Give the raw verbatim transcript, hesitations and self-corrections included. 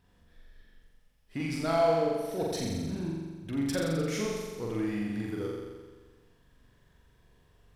He's now fourteen. Mm. Do we tell him the truth or do we leave it at